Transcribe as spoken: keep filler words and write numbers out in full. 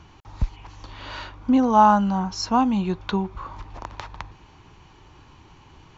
милана с вами ютуб